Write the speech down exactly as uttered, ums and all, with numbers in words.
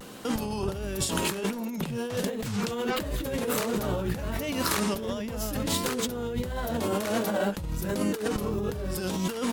Bu عشقم که دارد جای خدایا ای خدایا سشت جایا زنده بود زنده